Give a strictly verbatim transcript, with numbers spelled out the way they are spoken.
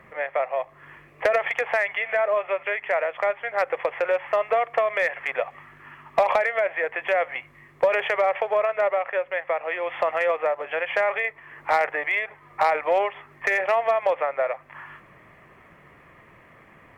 محورها. ترافیک سنگین در آزادراه کرج قزوین حد فاصله استاندارد تا مهرویلا. آخرین وضعیت جوی: بارش برف و باران در برخی از محورهای استانهای آذربایجان شرقی، اردبیل، البرز، تهران و مازندران.